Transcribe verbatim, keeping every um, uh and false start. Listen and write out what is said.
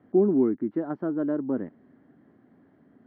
कोण वळखीचे आसा जाल्यार बरें.